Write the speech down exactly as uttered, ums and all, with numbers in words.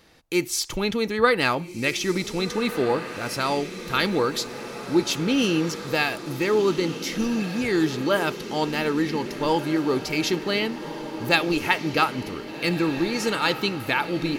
It's twenty twenty-three right now. Next year will be twenty twenty-four. That's how time works, which means that there will have been two years left on that original twelve-year rotation plan that we hadn't gotten through. And the reason I think that will be